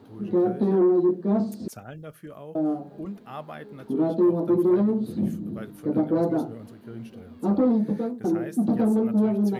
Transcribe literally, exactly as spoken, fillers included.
zahlen dafür auch und arbeiten natürlich auch dann freiberuflich, weil für das müssen wir unsere Gewinnsteuern zahlen. Das heißt, jetzt natürlich